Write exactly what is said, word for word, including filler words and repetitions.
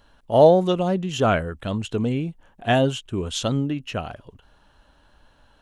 All that I desire comes to me as to a Sunday child.